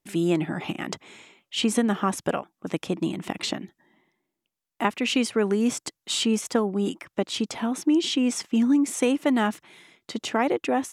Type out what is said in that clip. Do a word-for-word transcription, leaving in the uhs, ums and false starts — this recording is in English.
V in her hand. She's in the hospital with a kidney infection. After she's released, she's still weak, but she tells me she's feeling safe enough to try to dress